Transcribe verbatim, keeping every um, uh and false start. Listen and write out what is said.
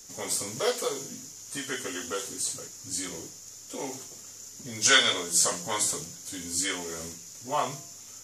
constant beta, typically beta is like zero, two. In general, it's some constant between zero and one.